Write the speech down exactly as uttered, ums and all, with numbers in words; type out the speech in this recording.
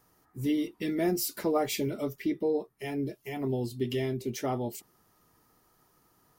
The immense collection of people and animals began to travel.